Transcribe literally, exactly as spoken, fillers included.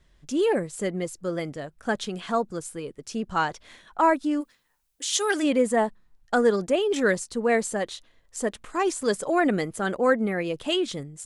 "Dear," said Miss Belinda, clutching helplessly at the teapot, "are you... surely it is a... a little dangerous to wear such... such priceless ornaments on ordinary occasions."